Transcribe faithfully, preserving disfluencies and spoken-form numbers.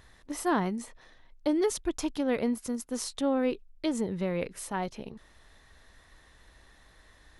Besides, in this particular instance, the story isn't very exciting.